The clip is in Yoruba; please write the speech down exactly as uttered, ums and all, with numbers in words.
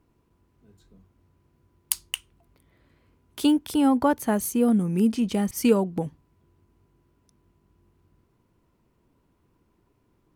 Kínkín ọgọ́ta sí ọ̀nà méjì já sí ọgbọ̀n.